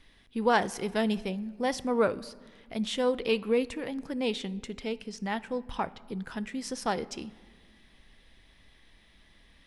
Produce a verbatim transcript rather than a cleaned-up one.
He was, if anything, less morose, and showed a greater inclination to take his natural part in country society.